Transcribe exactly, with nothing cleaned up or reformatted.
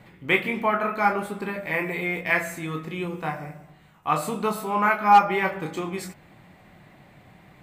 Baking powder का अणुसूत्र N A S C O three होता है। अशुद्ध सोना का व्यक्त चौबीस